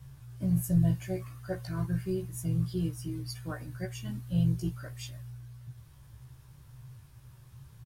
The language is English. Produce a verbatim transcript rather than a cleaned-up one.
In symmetric cryptography, the same key is used for encryption and decryption.